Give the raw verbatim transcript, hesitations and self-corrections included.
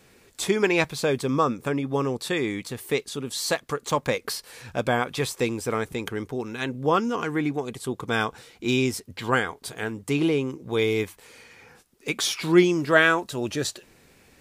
too many episodes a month, only one or two, to fit sort of separate topics about just things that I think are important. And one that I really wanted to talk about is drought and dealing with extreme drought or just